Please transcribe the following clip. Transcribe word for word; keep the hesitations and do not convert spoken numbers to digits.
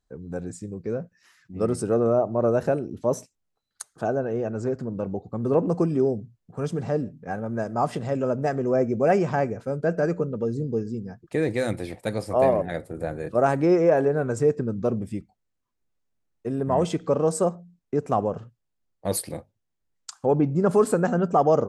مدرسين وكده. مدرس الرياضه ده مره دخل الفصل فقال انا ايه انا زهقت من ضربكم. كان بيضربنا كل يوم ما كناش بنحل يعني، ما بنعرفش نحل ولا بنعمل واجب ولا اي حاجه فاهم. تالتة اعدادي كنا بايظين بايظين يعني كده كده انت مش محتاج اصلا تعمل اه. حاجه في تالتة اعدادي. فراح جه ايه قال لنا انا زهقت من الضرب فيكم، اللي مم. معهوش الكراسه يطلع بره. اصلا هو بيدينا فرصه ان احنا نطلع بره